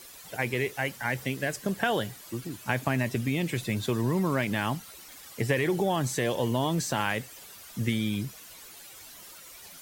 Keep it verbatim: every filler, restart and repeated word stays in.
I get it. I, I think that's compelling. Mm-hmm. I find that to be interesting. So the rumor right now is that it'll go on sale alongside the